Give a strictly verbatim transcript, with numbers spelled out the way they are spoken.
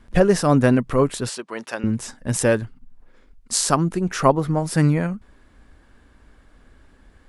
Pelisson then approached the superintendent and said, "Something troubles Monseigneur?"